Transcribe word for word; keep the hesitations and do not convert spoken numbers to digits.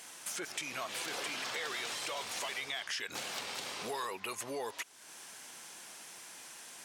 fifteen on fifteen aerial dogfighting action. World of Warplanes.